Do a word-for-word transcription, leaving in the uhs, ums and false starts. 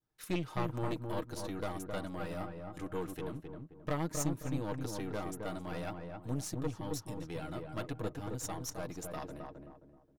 Philharmonic ഓർക്കസ്ട്രയുടെ ആസ്ഥാനമായ റുഡോൾഫിനും Prague symphony ഓർക്കസ്ട്രയുടെ ആസ്ഥാനമായ municipal house എന്നിവയാണ് മറ്റു പ്രധാന സാംസ്കാരിക സ്ഥാപനങ്ങൾ.